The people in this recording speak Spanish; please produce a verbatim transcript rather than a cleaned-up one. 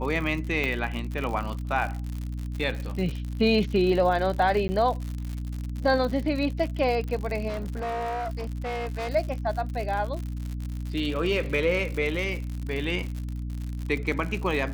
obviamente la gente lo va a notar, ¿cierto? Sí, sí, sí, lo va a notar y no. No, no sé si viste que, que por ejemplo, este Vélez que está tan pegado. Sí, oye, Vélez, Vélez, Vélez, ¿de qué particularidad